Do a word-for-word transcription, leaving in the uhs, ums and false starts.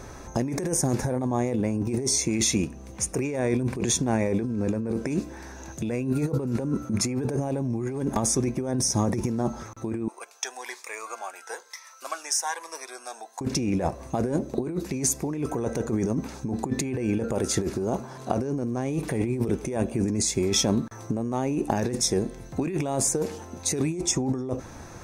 അനിതര സാധാരണമായ ലൈംഗിക ശേഷി സ്ത്രീ ആയാലും പുരുഷനായാലും നിലനിർത്തി ലൈംഗിക ബന്ധം ജീവിതകാലം മുഴുവൻ ആസ്വദിക്കുവാൻ സാധിക്കുന്ന ഒരു ഒറ്റമൂലി പ്രയോഗമാണിത്. നമ്മൾ നിസ്സാരമെന്ന് കരുതുന്ന മുക്കുറ്റി ഇല, അത് ഒരു ടീസ്പൂണിൽ കൊള്ളത്തക്ക വിധം മുക്കുറ്റിയുടെ ഇല പറിച്ചെടുക്കുക. അത് നന്നായി കഴുകി വൃത്തിയാക്കിയതിന് ശേഷം നന്നായി അരച്ച് ഒരു ഗ്ലാസ് ചെറിയ ചൂടുള്ള